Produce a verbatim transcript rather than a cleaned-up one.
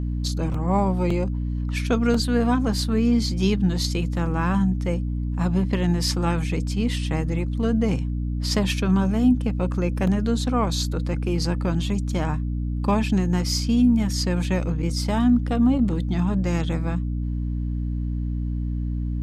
здоровою, щоб розвивала свої здібності й таланти, аби принесла в житті щедрі плоди. Все, що маленьке, покликане до зросту, такий закон життя. Кожне насіння – це вже обіцянка майбутнього дерева.